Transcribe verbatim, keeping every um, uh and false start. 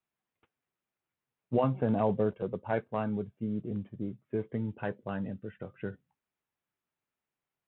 Once in Alberta, the pipeline would feed into the existing pipeline infrastructure.